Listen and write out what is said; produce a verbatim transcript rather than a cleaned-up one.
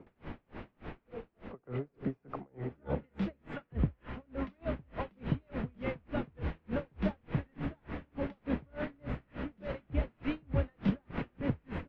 Покажи список моих дел.